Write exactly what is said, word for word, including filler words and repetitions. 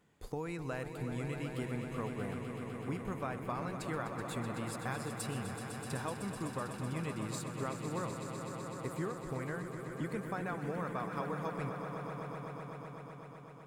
Employee-led community giving program. We provide volunteer opportunities as a team to help improve our communities throughout the world. If you're a pointer, you can find out more about how we're helping